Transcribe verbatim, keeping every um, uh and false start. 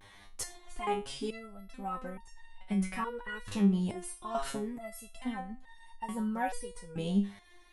Thank you and Robert, and come after me as often as you can, as a mercy to me,